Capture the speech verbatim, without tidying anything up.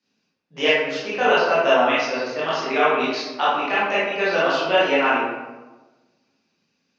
Diagnostica l'estat de la més de sistemes hidràulics aplicant tècniques de mesura i anàleg.